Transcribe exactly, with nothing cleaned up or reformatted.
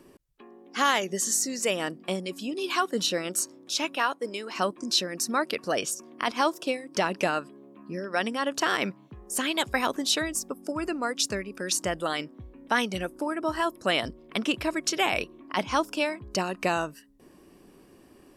Hi, this is Suzanne, and if you need health insurance, check out the new health insurance marketplace at healthcare dot gov. You're running out of time. Sign up for health insurance before the March thirty-first deadline. Find an affordable health plan and get covered today at healthcare dot gov.